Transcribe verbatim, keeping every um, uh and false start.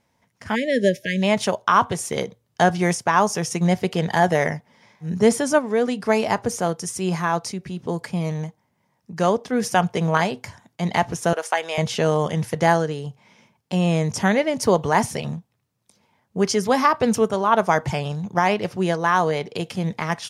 kind of the financial opposite of your spouse or significant other. This is a really great episode to see how two people can go through something like an episode of financial infidelity and turn it into a blessing, which is what happens with a lot of our pain, right? If we allow it, it can actually